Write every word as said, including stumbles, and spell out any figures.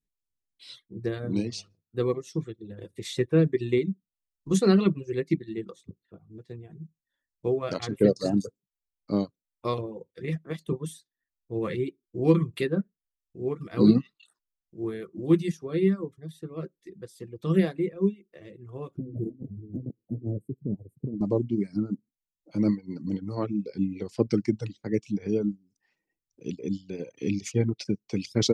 ده ماشي. ده بارُشّه في ال في الشتا بالليل. بُص أنا أغلب نزولاتي بالليل أصلًا، فعامةً يعني هو عشان عارف كده أنت. هتلاقي عندك آه. آه، ريح ريحته بُص هو إيه warm كده، warm أوي إمم. وwoody شوية وفي نفس الوقت بس اللي طاغي عليه أوي آآ إن هو على فكرة على فكرة أنا برضه يعني أنا أنا من من النوع ال اللي بافضّل جدًا الحاجات اللي هي ال ال ال اللي فيها نُكتة الخشب